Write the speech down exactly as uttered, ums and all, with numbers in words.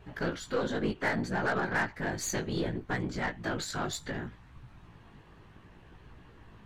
que els dos habitants de la barraca s'havien penjat del sostre.